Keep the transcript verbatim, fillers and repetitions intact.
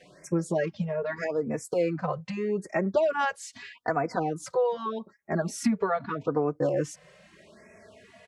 was like, you know, they're having this thing called Dudes and Donuts at my child's school, and I'm super uncomfortable with this.